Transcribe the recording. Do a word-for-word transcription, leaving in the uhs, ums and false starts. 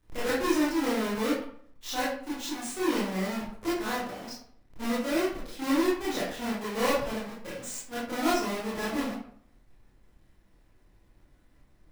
represented in a wood-shaped projection C in there, thick eyebrows, and a very peculiar projection of the lower part of the face, like the muzzle of a baboon.